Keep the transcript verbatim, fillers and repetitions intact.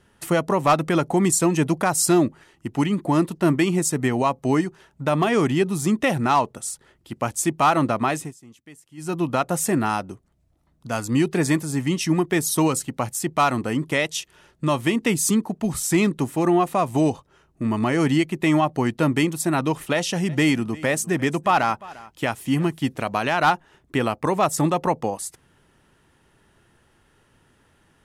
foi aprovado pela Comissão de Educação e, por enquanto, também recebeu o apoio da maioria dos internautas, que participaram da mais recente pesquisa do Data Senado. Das mil trezentas e vinte e uma pessoas que participaram da enquete, noventa e cinco por cento foram a favor, uma maioria que tem o apoio também do senador Flecha Ribeiro, do P S D B do Pará, que afirma que trabalhará pela aprovação da proposta.